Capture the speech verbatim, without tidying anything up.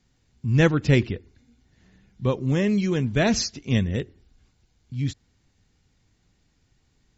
never take it. But when you invest in it, you